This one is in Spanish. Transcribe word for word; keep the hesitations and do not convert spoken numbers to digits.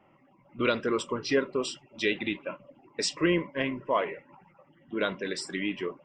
Durante los conciertos, Jay grita "Scream Aim Fire" durante el estribillo.